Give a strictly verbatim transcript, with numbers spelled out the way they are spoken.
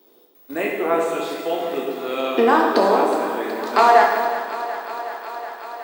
NATO